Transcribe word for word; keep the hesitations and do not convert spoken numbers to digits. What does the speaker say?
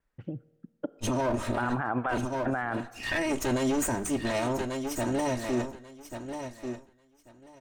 ชอบตามหามันนานใช่จนอายุสามสิบแล้วจนอายุแชมป์แรกคือแชมป์แรกคือ